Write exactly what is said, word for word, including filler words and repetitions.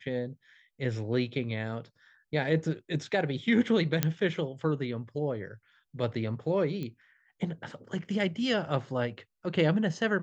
information is leaking out. Yeah, it's it's got to be hugely beneficial for the employer, but the employee, and like the idea of like, okay, I'm going to sever